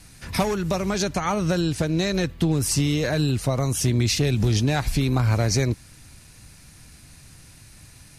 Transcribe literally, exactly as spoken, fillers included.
حول برمجة عرض الفنان التونسي الفرنسي ميشيل بوجناح في مهرجان